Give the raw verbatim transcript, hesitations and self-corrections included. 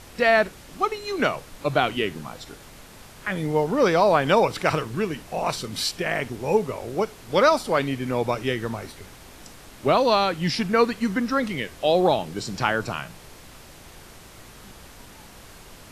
Dad, what do you know about Jägermeister? I mean, well, really, all I know is it's got a really awesome stag logo. What what else do I need to know about Jägermeister? Well, uh, you should know that you've been drinking it all wrong this entire time.